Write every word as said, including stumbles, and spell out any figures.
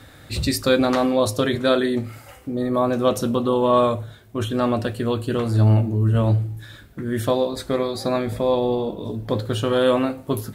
Čisto jedna na nula, z ktorých dali minimálne dvadsať bodov a ušli nám na taký veľký rozdiel, no, bohužiaľ. Vyfalo, skoro sa nám vyfalo podkošové, pod,